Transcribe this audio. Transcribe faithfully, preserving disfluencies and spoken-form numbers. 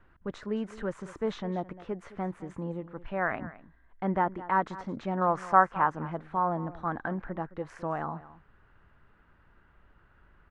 which leads to a suspicion that the kids' fences needed repairing, and that the Adjutant General's sarcasm had fallen upon unproductive soil.